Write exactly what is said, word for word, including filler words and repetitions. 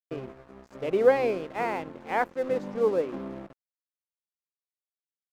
Steady Rain, and After Miss Julie.